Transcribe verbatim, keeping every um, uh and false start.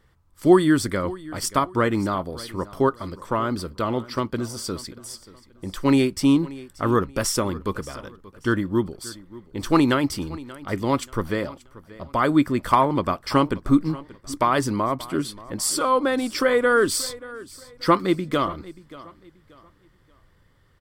Four years ago, I stopped writing novels to report on the crimes of Donald Trump and his associates. In twenty eighteen, I wrote a best-selling book about it, Dirty Rubles. In twenty nineteen, I launched Prevail, a bi-weekly column about Trump and Putin, spies and mobsters, and so many traitors! Trump may be gone,